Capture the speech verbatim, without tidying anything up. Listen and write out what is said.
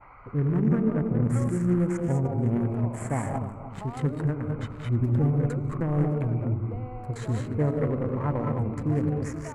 Remembering that mysterious old man had said she took courage, she began to cry and weep till she filled it with a bottle and tears.